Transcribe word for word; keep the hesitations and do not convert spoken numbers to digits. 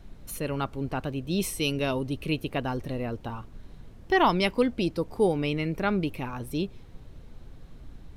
essere una puntata di dissing o di critica ad altre realtà, però mi ha colpito come in entrambi i casi